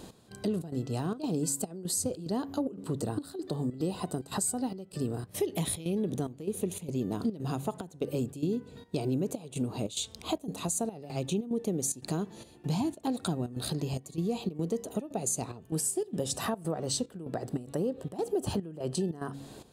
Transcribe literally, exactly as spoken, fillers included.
الفانيليا، يعني نستعملوا السائله او البودره، نخلطهم مليح حتى نتحصل على كريمه. في الاخير نبدا نضيف الفرينه، نلمها فقط بالايدي يعني ما تعجنوهاش حتى نتحصل على عجينه متماسكه بهذا القوام. نخليها تريح لمده ربع ساعه. والسر باش تحافظوا على شكله بعد ما يطيب، بعد ما تحلوا العجينه